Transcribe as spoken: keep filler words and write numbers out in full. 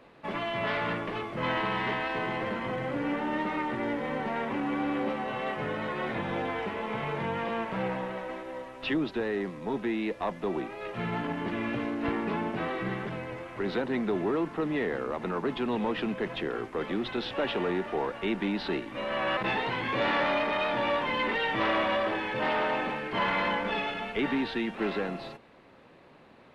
Tuesday Movie of the Week. Presenting the world premiere of an original motion picture produced especially for A B C. A B C presents